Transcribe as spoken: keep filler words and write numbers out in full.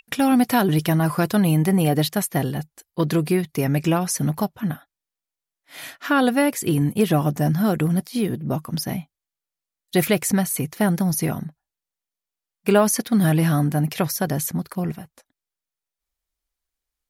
Klar med tallrikarna sköt hon in det nedersta stället och drog ut det med glasen och kopparna. Halvvägs in i raden hörde hon ett ljud bakom sig. Reflexmässigt vände hon sig om. Glaset hon höll i handen krossades mot golvet.